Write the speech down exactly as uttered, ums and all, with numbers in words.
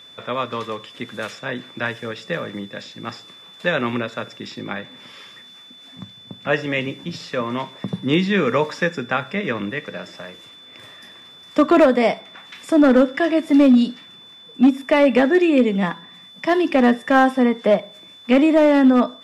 方はどうぞお聞きください。代表してお読みいたします。では野村さつき姉妹、はじめに一章のにじゅうろく節だけ読んでください。ところでそのろっかげつめに御使いガブリエルが神から使わされてガリラヤの